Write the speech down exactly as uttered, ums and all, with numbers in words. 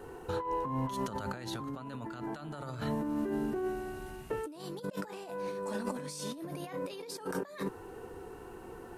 きっと高い食パンでも買ったんだろう。ねえ見てこれ、この頃 シーエム でやっている食パン。